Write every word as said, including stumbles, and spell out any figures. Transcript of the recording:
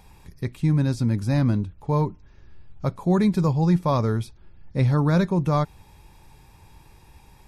Ecumenism Examined, quote, according to the Holy Fathers, a heretical doctrine